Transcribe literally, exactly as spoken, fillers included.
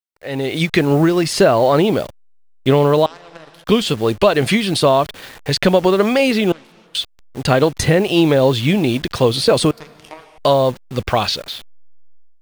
and it, you can really sell on email. You don't rely on that exclusively, but Infusionsoft has come up with an amazing resource entitled ten emails You Need to Close a Sale. So it's part of the process.